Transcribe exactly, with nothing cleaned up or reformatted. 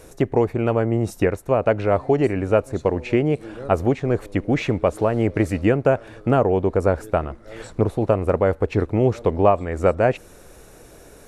профильного министерства, а также о ходе реализации поручений, озвученных в текущем послании президента народу Казахстана. Нурсултан Назарбаев подчеркнул, что главной задачей